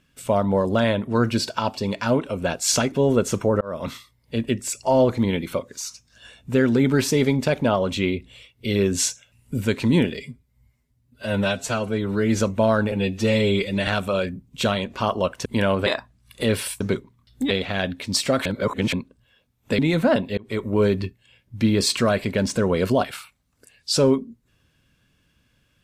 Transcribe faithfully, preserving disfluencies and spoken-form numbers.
farm more land. We're just opting out of that cycle that support our own. It, it's all community focused. Their labor-saving technology is the community. And that's how they raise a barn in a day and have a giant potluck to, you know, they, yeah. if the boot, yeah. they had construction, they the event, it, it would be a strike against their way of life. So